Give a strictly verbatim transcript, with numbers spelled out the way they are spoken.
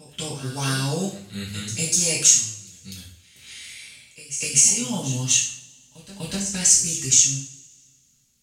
το wow mm-hmm. εκεί έξω. Mm-hmm. Εσύ όμως, όταν πας σπίτι σου,